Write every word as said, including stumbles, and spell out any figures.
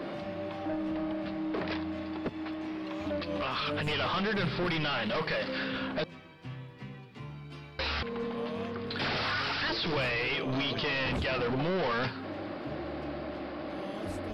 Uh, I need one hundred forty-nine, okay. This way we can gather more